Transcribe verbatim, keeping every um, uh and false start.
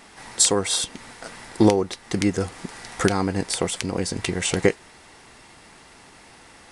source load to be the predominant source of noise into your circuit.